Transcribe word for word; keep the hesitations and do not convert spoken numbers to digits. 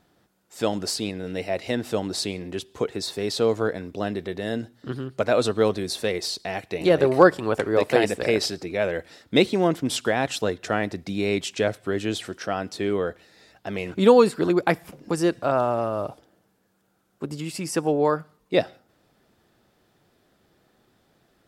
filmed the scene, and then they had him film the scene and just put his face over it and blended it in. Mm-hmm. But that was a real dude's face acting. Yeah, like, they're working with a real they face. They kind of pasted it together. Making one from scratch, like trying to de-age Jeff Bridges for Tron two, or, I mean... You know what was really... I, was it... Uh, what, did you see Civil War? Yeah.